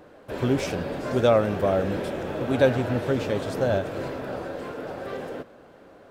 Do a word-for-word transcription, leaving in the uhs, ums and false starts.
Pollution with our environment that we don't even appreciate is there.